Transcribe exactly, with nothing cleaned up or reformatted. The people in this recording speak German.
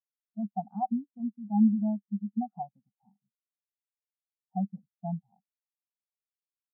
Gestern Abend sind sie dann wieder zurück nach Hause gefahren. Heute ist Sonntag.